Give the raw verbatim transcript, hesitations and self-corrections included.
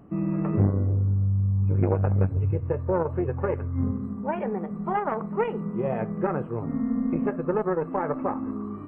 Judy, what that messenger kid said four oh three to Craven. Wait a minute, four oh three? Yeah, Gunner's room. He said to deliver it at five o'clock.